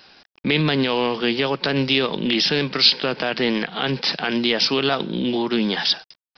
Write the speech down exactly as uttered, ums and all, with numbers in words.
behin baino gehiagotan dio gizonen prostataren antz handia zuela guruinaz.